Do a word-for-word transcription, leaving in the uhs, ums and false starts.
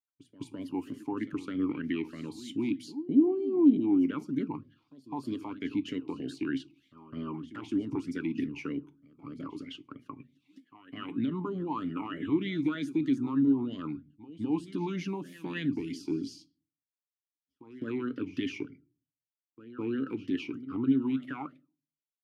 responsible for forty percent of the N B A Finals sweeps. Ooh, that's a good one. Also, the fact that he choked the whole series. Um, actually, one person said he didn't choke. Uh, that was actually kind of funny. All right, number one. All right, who do you guys think is number one? Most delusional fan bases. Player addition. Player addition. I'm going to recap